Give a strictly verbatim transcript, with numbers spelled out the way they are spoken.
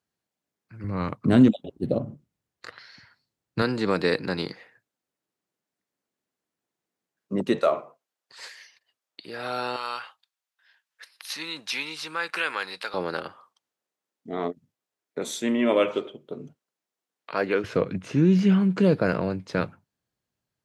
まあ、何時までやってた？何時まで何寝てた？いやー、普通にじゅうにじまえくらいまで寝たかもな。ああ、睡眠は割と取ったんだ。あ、いや、嘘。じゅうじはんくらいかな、ワンチャン。